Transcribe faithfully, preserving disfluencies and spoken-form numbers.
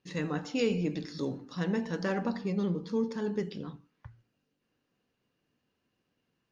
Fil-fehma tiegħi jibdlu bħal meta darba kienu l-mutur tal-bidla.